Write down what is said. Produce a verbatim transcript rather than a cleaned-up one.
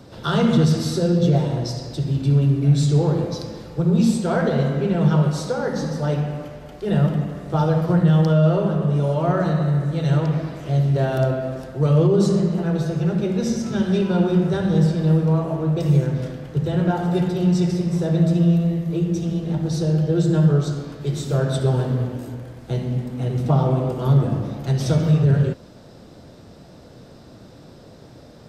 I'm just so jazzed to be doing new stories. When we started, you know how it starts, it's like, you know, Father Cornello and Leor and, you know, and uh, Rose, and, and I was thinking, okay, this is kind of neat, but we've done this, you know, we've, all, we've been here. But then about fifteen, sixteen, seventeen, eighteen episodes, those numbers, it starts going and, and following the manga. And suddenly they're